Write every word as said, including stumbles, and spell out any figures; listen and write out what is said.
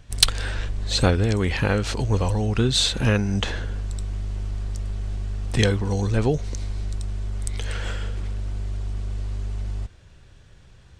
So there we have all of our orders and the overall level.